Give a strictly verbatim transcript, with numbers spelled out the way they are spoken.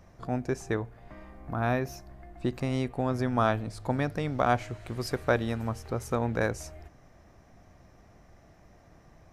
aconteceu. Mas fiquem aí com as imagens. Comenta aí embaixo o que você faria numa situação dessa.